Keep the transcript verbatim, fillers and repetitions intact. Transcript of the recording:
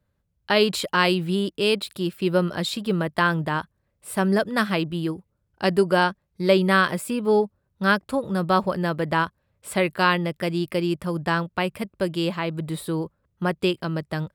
H ꯑꯥꯏ V ꯑꯦꯗꯁꯀꯤ ꯐꯤꯚꯝ ꯑꯁꯤꯒꯤ ꯃꯇꯥꯡꯗ ꯁꯝꯂꯞꯅ ꯍꯥꯏꯕꯤꯌꯨ, ꯑꯗꯨꯒ ꯂꯩꯅꯥ ꯑꯁꯤꯕꯨ ꯉꯥꯛꯊꯣꯛꯅꯕ ꯍꯣꯠꯅꯕꯗ ꯁꯔꯀꯥꯔꯅ ꯀꯔꯤ ꯀꯔꯤ ꯊꯧꯗꯥꯡ ꯄꯥꯏꯈꯠꯄꯒꯦ ꯍꯥꯏꯕꯗꯨꯁꯨ ꯃꯇꯦꯛ ꯑꯃꯇꯪ